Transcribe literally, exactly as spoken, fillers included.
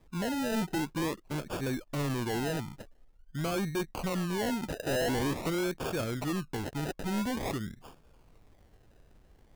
many people actually only the end may become long early for a change in business conditions.